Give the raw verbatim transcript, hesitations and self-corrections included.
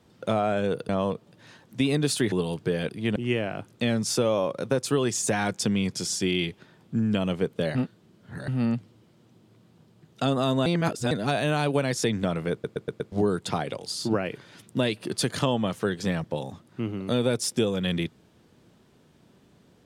uh, you know, the industry a little bit, you know. Yeah. And so that's really sad to me to see none of it there. Mm-hmm. Unlike, and I, when I say none of it, were titles. Right. Like Tacoma, for example. Mm-hmm. Uh, that's still an indie.